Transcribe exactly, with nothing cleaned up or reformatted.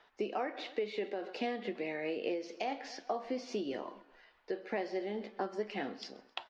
The Archbishop of Canterbury is ex officio the President of the Council.